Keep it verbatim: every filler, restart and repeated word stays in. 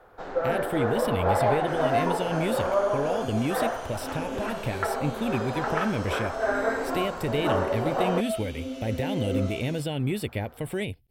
Ad-free listening is available on Amazon Music, where all the music plus top podcasts included with your Prime membership. Stay up to date on everything newsworthy by downloading the Amazon Music app for free.